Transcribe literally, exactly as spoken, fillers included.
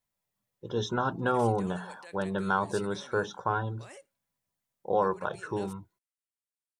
It is not known when the mountain was first climbed, or by whom.